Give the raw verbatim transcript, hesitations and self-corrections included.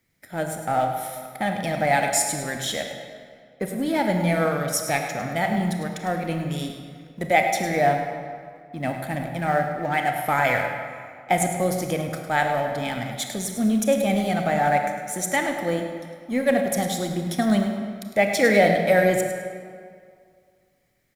because of kind of antibiotic stewardship. If we have a narrower spectrum, that means we're targeting the, the bacteria, you know, kind of in our line of fire, as opposed to getting collateral damage. Because when you take any antibiotic systemically, you're going to potentially be killing bacteria in areas